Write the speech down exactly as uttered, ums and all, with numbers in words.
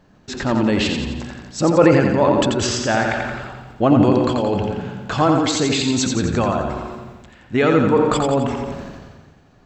combination. Somebody had brought to the stack one book called Conversations with God, the other book called